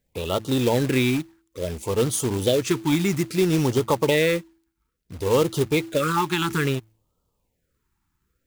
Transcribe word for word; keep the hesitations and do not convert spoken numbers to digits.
हॉटेलांतली laundry conference सुरू जावचे पयलीं दितली न्ही म्हजे कपडे? दर खेपे कळाव केला तांणी.